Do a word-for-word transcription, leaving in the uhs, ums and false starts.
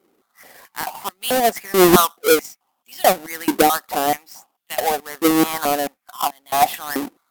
Uh, for me, what's going to help is these are really dark times that we're living in on a on a national and